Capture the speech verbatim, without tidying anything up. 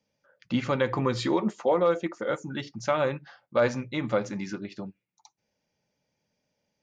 Die von der Kommission vorläufig veröffentlichten Zahlen weisen ebenfalls in diese Richtung.